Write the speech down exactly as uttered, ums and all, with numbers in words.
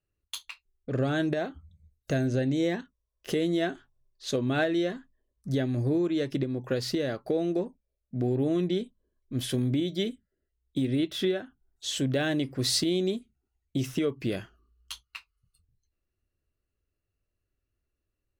Rwanda, Tanzania, Kenya, Somalia, Jamhuri ya Kidemokrasia ya Kongo, Burundi, Msumbiji, Eritrea, Sudani Kusini, Ethiopia.